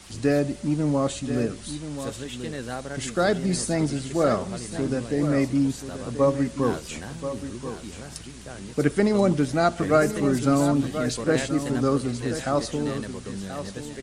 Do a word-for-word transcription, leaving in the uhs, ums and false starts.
dead even while she lives. Prescribe these things as well, so that they may be above reproach. But if anyone does not provide for his own, and especially for those of his household,